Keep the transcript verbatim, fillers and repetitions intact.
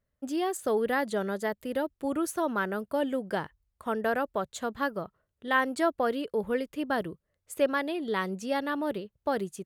ଜିଆ ସଉରା ଜନଜାତିର ପୁରୁଷମାନଙ୍କ ଲୁଗା ଖଣ୍ଡର ପଛଭାଗ ଲାଞ୍ଜ ପରି ଓହଳିଥିବାରୁ ସେମାନେ ଲାଞ୍ଜିଆ ନାମରେ ପରିଚିତ ।